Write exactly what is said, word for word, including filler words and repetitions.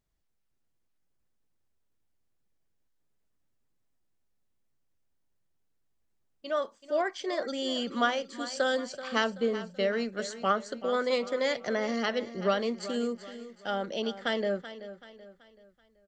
You know, fortunately, my two sons have been very responsible on the internet, and I haven't run into, um, any kind of